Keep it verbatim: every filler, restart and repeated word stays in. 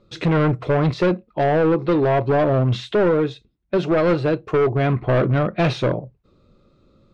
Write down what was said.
can earn points at all of the Loblaw-owned stores, as well as at program partner Esso.